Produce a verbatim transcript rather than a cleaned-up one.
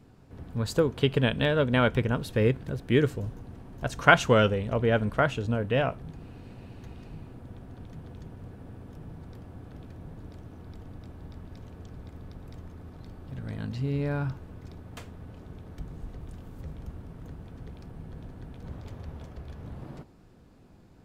We're still kicking it. Now, look, now we're picking up speed. That's beautiful. That's crash worthy. I'll be having crashes, no doubt. Get around here.